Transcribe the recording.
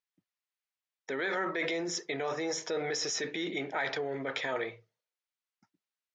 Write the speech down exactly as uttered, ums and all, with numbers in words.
The river begins in northeastern Mississippi in Itawamba County.